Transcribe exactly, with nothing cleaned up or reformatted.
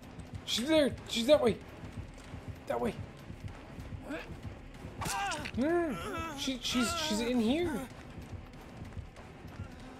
She's there. She's that way. That way. No, no, no. She, she's, she's in here.